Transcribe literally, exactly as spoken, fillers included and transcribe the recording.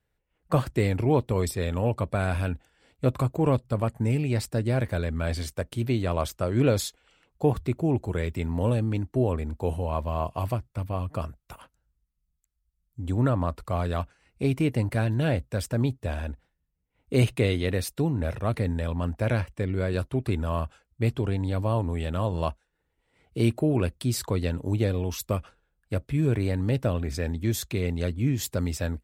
kahteen ruotoiseen olkapäähän, jotka kurottavat neljästä järkälemäisestä kivijalasta ylös kohti kulkureitin molemmin puolin kohoavaa avattavaa kanttaa. Junamatkaaja ei tietenkään näe tästä mitään, ehkä ei edes tunne rakennelman tärähtelyä ja tutinaa veturin ja vaunujen alla, ei kuule kiskojen ujellusta ja pyörien metallisen jyskeen ja jyystämisen